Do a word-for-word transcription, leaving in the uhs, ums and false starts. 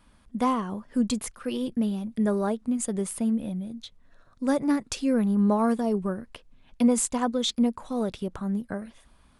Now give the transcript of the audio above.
Thou, who didst create man in the likeness of the same image, let not tyranny mar thy work, and establish inequality upon the earth.